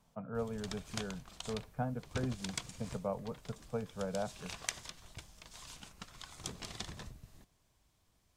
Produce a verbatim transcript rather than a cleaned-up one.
on earlier this year, so it's kind of crazy to think about what took place right after.